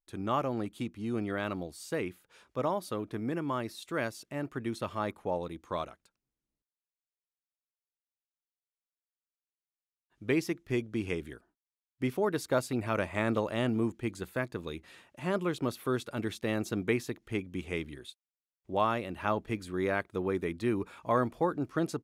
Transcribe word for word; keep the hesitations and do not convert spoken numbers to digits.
to not only keep you and your animals safe, but also to minimize stress and produce a high-quality product. Basic pig behavior. Before discussing how to handle and move pigs effectively, handlers must first understand some basic pig behaviors. Why and how pigs react the way they do are important principles